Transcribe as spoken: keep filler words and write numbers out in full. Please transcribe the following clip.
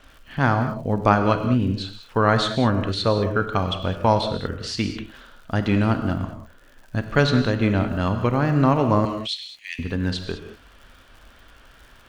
How, or by what means, for I scorn to sully her cause by falsehood or deceit, I do not know. At present I do not know, but I am not alone or single-handed in this business.